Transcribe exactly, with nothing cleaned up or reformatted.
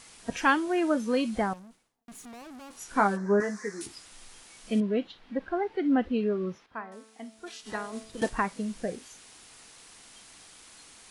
A tramway was laid down and small box cars were introduced, in which the collected material was piled and pushed down to the packing place.